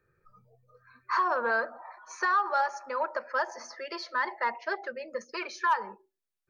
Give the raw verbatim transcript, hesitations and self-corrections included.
However, Saab was not the first Swedish manufacturer to win the Swedish Rally.